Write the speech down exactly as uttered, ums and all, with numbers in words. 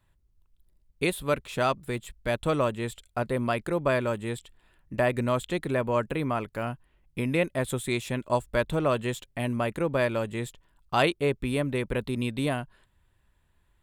ਇਸ ਵਰਕਸ਼ਾਪ ਵਿੱਚ ਪੈਥੋਲੌਜਿਸਟ ਅਤੇ ਮਾਈਕ੍ਰੋਬਾਇਓਲੌਜਿਸਟ, ਡਾਇਗਨੌਸਟਿਕ ਲੈਬਾਰਟਰੀ ਮਾਲਕਾਂ, Indian association of ਪੈਥੋਲੌਜਿਸਟਸ and ਮਾਈਕ੍ਰੋਬਾਇਓਲੌਜਿਸਟਸ I A P M ਦੇ ਪ੍ਰਤੀਨਿਧੀਆਂ